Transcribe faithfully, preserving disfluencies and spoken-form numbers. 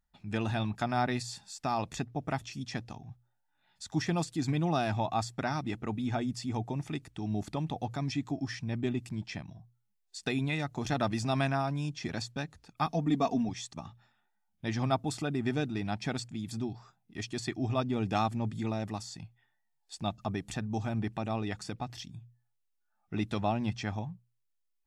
Wilhelm Canaris stál před popravčí četou. Zkušenosti z minulého a zprávě probíhajícího konfliktu mu v tomto okamžiku už nebyly k ničemu. Stejně jako řada vyznamenání či respekt a obliba u mužstva. Než ho naposledy vyvedli na čerstvý vzduch, ještě si uhladil dávno bílé vlasy. Snad, aby před Bohem vypadal, jak se patří. Litoval něčeho?